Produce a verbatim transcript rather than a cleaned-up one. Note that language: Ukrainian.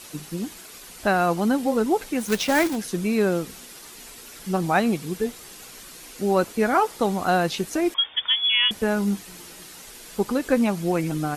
Мгм. Та вони були, ну, такі звичайні собі нормальні люди. От, і раптом, е, чи цей ем, покликання воїна,